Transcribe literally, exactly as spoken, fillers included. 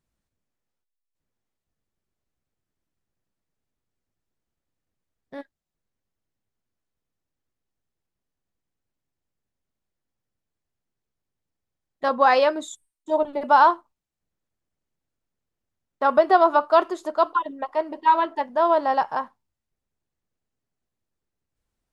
مم. طب وايام الشغل بقى؟ طب انت ما فكرتش تكبر المكان بتاع والدك ده ولا لأ؟